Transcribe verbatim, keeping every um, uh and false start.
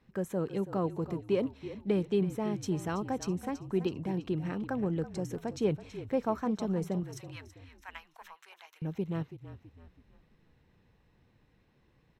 cơ sở yêu cầu của thực tiễn để tìm ra chỉ rõ các chính sách quy định đang kìm hãm các nguồn lực cho sự phát triển, gây khó khăn cho người dân và doanh nghiệp. Phản ánh của phóng viên Đài Tiếng nói Việt Nam.